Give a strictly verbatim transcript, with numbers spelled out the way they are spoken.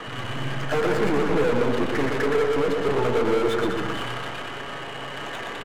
Ha recibido generalmente críticas negativas por los verdaderos críticos.